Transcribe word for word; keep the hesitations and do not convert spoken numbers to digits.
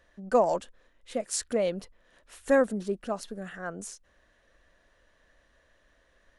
God!" she exclaimed, fervently clasping her hands.